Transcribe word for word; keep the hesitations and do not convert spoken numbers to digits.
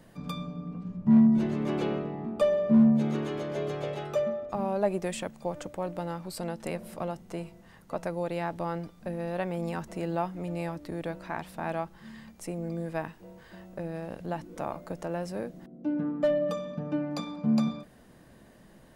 A legidősebb korcsoportban, a huszonöt év alatti kategóriában Reményi Attila Miniatűrök hárfára című műve lett a kötelező.